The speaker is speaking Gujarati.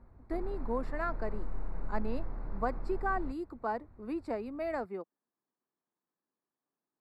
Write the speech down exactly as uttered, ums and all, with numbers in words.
ની ઘોષણા કરી અને વજ્જિકા લીગ પર વિજય મેળવ્યો.